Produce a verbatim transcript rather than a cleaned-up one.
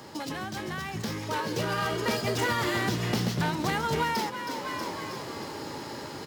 Another night while you're making time, I'm well aware.